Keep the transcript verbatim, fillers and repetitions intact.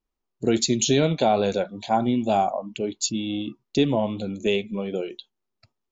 Rwyt ti'n trio'n galed ac yn canu'n dda ond dwyt ti dim ond yn ddeg mlwydd oed.